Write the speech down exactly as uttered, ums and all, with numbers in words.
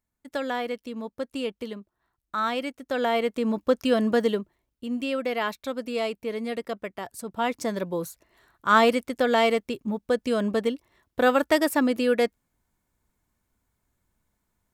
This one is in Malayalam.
തൊള്ളായിരത്തിമുപ്പത്തിയെട്ടിലും ആയിരത്തിതൊള്ളായിരത്തിമുപ്പത്തിയൊൻപതിലും ഇന്ത്യയുടെ രാഷ്ട്രപതിയായി തിരഞ്ഞെടുക്കപ്പെട്ട സുഭാഷ് ചന്ദ്രബോസ്, ആയിരത്തിതൊള്ളായിരത്തിമുപ്പത്തിയൊൻപതിൽ പ്രവർത്തകസമിതിയുടെ